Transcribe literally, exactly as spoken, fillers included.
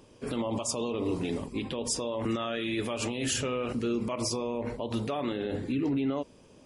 ambasadorem Lublina. I to, co najważniejsze, był bardzo oddany i Lublinowi,